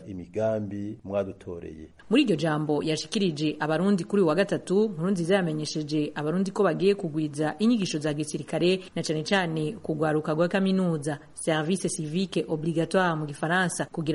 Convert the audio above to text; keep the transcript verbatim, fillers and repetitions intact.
imigambi mwadutoreye. Muri iryo jambo yashikirije abarundi kuri wa gatatu, Nkurunziza yamenyesheje abarundi ko bagiye kugwiza inyigisho za gisirikare na cane cane kugwaruka gwa kaminuza service civique obligatoire mu Gifaransa kugira